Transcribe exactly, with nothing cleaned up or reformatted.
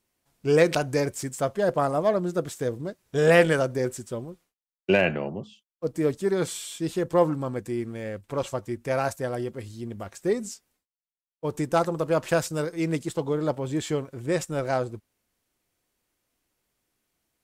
Λένε τα dirt sheets, τα οποία επαναλαμβάνω, εμείς δεν τα πιστεύουμε. Λένε τα dirt sheets όμως. Λένε όμως. Ότι ο κύριος είχε πρόβλημα με την πρόσφατη τεράστια αλλαγή που έχει γίνει backstage. Ότι τα άτομα τα οποία πια είναι εκεί στο Gorilla Position δεν συνεργάζονται